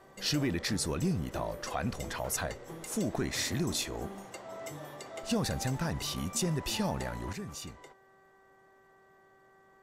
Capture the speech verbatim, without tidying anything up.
是为了制作另一道传统潮菜——富贵石榴球。要想将蛋皮煎得漂亮又韧性，